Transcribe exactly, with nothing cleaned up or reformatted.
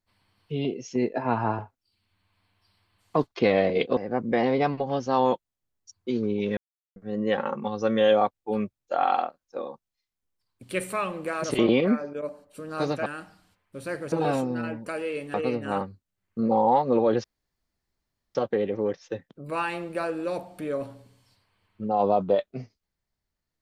Sì, sì, ah, ok, ok, va bene, vediamo cosa ho. Sì, vediamo cosa mi avevo appuntato. Che fa un Sì, gatto su cosa fa? un'altra? Lo sai cosa fa su Ah, un'altalena, cosa fa? Lena? No, non lo voglio sapere forse. Va in galloppio. No, vabbè.